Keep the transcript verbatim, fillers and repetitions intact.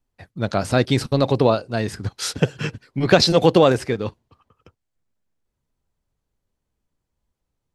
なんか最近そんな言葉ないですけど昔の言葉ですけど。